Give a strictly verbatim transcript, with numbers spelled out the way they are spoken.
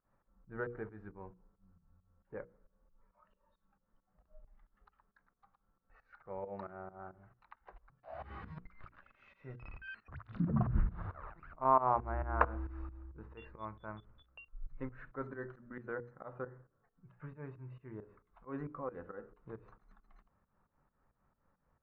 directly visible. Yeah. Let's go, man. Shit. Oh my ass. This takes a long time. I think we should go direct to Breezer after. Breezer isn't here yet. Oh, we didn't call yet, right? Yes.